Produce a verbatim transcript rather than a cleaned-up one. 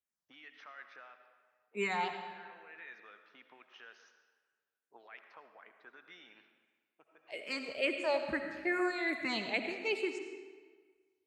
Be a charge up. Yeah. I don't know what it is, but people just like to wipe to the bean. It, it's a peculiar thing. I think they should